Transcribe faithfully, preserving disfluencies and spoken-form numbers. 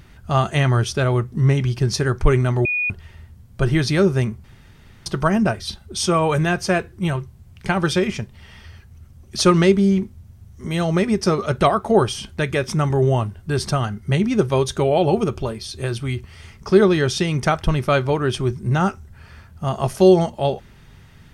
uh, Amherst that I would maybe consider putting number one. But here's the other thing. It's to Brandeis. So, and that's that, you know, conversation. So maybe, you know, maybe it's a, a dark horse that gets number one this time. Maybe the votes go all over the place, as we clearly are seeing top twenty-five voters with not uh, a full